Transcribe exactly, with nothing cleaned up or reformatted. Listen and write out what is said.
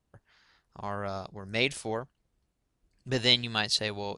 are uh, were made for. But then you might say, well,